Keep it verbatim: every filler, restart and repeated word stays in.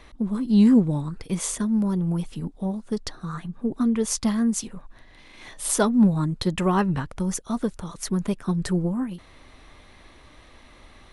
What you want is someone with you all the time who understands you. Someone to drive back those other thoughts when they come to worry.